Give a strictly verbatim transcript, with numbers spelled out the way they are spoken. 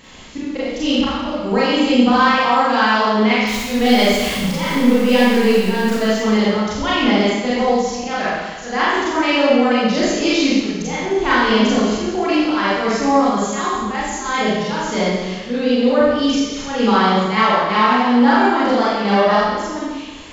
two fifteen, Buffalo grazing by Argyle in the next few minutes. Denton would be under the gun for this one in about twenty minutes if it holds together. So that's a tornado warning just issued for Denton County until two forty-five for a storm on the southwest side of Justin, moving northeast twenty miles an hour. Now I have another one to let you know about. This